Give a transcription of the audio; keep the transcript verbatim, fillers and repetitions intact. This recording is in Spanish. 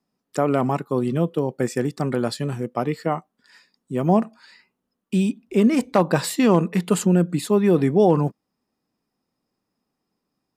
Te habla Marco Dinotto, especialista en relaciones de pareja y amor. Y en esta ocasión, esto es un episodio de bonus.